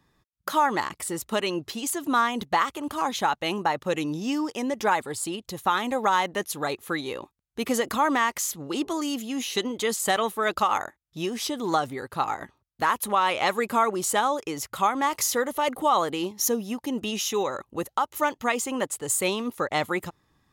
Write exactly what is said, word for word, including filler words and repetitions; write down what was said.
CarMax is putting peace of mind back in car shopping by putting you in the driver's seat to find a ride that's right for you. Because at CarMax, we believe you shouldn't just settle for a car. You should love your car. That's why every car we sell is CarMax certified quality, so you can be sure with upfront pricing that's the same for every car.